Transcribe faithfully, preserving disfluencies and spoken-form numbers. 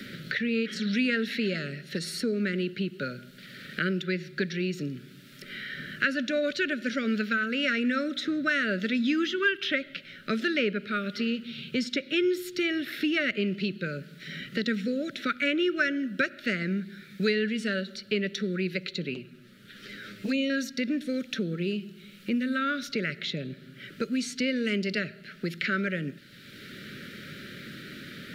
creates real fear for so many people, and with good reason. As a daughter of the Rhondda Valley, I know too well that a usual trick of the Labour Party is to instill fear in people that a vote for anyone but them will result in a Tory victory. Wales didn't vote Tory in the last election, but we still ended up with Cameron.